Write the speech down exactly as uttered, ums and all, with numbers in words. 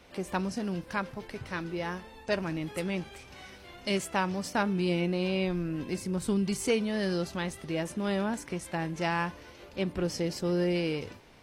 que estamos en un campo que cambia permanentemente. Estamos también, eh, hicimos un diseño de dos maestrías nuevas que están ya en proceso de,